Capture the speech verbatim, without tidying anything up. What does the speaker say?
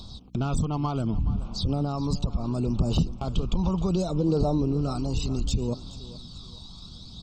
Na suna malamin. Sunana Mustapha Malumfashi. A to tun farko dai abin da zamu nuna nan shine cewa